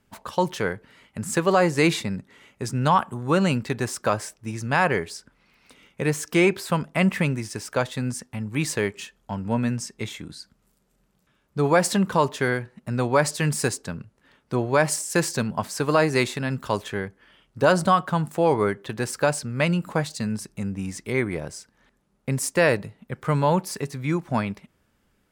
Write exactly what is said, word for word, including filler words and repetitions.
of culture and civilization is not willing to discuss these matters. It escapes from entering these discussions and research on women's issues. The Western culture and the Western system, the West system of civilization and culture, does not come forward to discuss many questions in these areas. Instead, it promotes its viewpoint